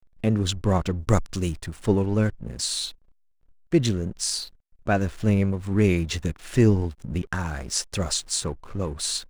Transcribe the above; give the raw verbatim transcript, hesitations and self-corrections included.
and was brought abruptly to full alertness, vigilance, by the flame of rage that filled the eyes thrust so close.